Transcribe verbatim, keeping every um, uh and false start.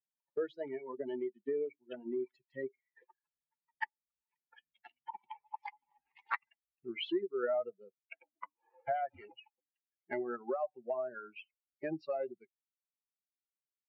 First thing that we're going to need to do is we're going to need to take the receiver out of the package, and we're going to route the wires inside of the